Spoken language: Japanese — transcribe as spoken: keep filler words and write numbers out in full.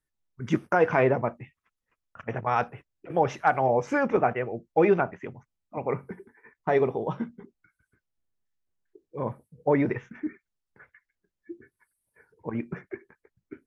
じゅっかい替え玉って、替え玉って。もうあのスープがね、お湯なんですよ、もうあのこの最後の方は。うん、お湯です。お湯。